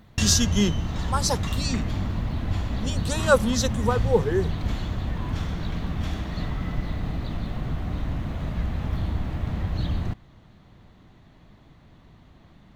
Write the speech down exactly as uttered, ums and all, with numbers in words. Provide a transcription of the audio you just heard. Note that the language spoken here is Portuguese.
e seguir. Mas aqui, ninguém avisa que vai morrer.